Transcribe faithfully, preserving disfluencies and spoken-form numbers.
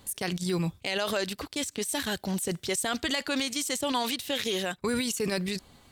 Pascal Guillaumeau. Et alors, euh, du coup, qu'est-ce que ça raconte cette pièce ? C'est un peu de la comédie, c'est ça ? On a envie de faire rire. Oui, oui, c'est notre but.